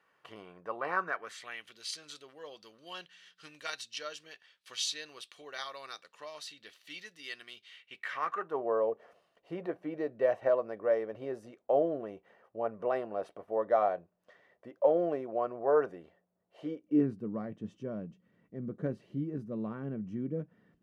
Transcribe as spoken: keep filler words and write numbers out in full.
King, the Lamb that was slain for the sins of the world, the one whom God's judgment for sin was poured out on at the cross. He defeated the enemy. He conquered the world. He defeated death, hell, and the grave, and he is the only one blameless before God, the only one worthy. He is the righteous judge, and because he is the Lion of Judah,